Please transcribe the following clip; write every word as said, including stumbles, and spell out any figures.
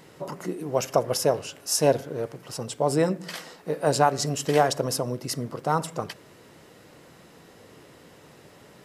Porque o Hospital de Barcelos serve a população desposente, as áreas industriais também são muitíssimo importantes, portanto,